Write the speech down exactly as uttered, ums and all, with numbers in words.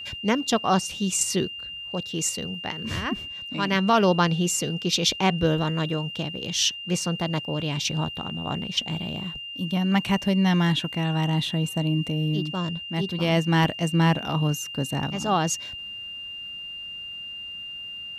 Nem csak azt hisszük, hogy hiszünk benne, hanem valóban hiszünk is, és ebből van nagyon kevés. Viszont ennek óriási hatalma van és ereje. Igen, meg hát, hogy nem mások elvárásai szerint éljünk. Így van. Mert így ugye van. Ez már, ez már ahhoz közel van. Ez az.